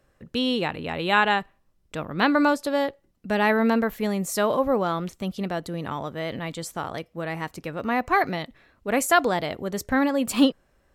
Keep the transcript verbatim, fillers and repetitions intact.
would be, yada, yada, yada. Don't remember most of it, but I remember feeling so overwhelmed thinking about doing all of it, and I just thought, like, would I have to give up my apartment? Would I sublet it? Would this permanently taint